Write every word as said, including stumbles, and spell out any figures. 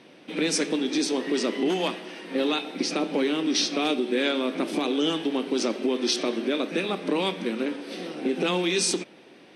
A imprensa, quando diz uma coisa boa, ela está apoiando o Estado dela, está falando uma coisa boa do Estado dela, dela própria, né? Então isso...